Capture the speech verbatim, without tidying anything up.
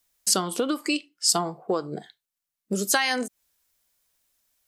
są z lodówki, są chłodne. Wrzucając